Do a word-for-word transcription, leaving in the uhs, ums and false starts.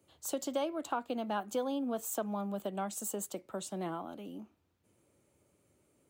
So today we're talking about dealing with someone with a narcissistic personality.